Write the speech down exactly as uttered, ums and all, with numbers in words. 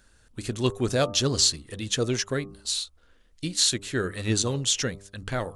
We could look without jealousy at each other's greatness, each secure in his own strength and power.